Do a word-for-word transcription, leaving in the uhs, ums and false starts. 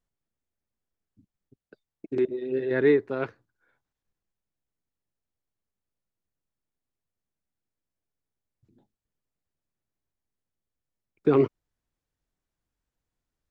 يا ريت اه. يلا.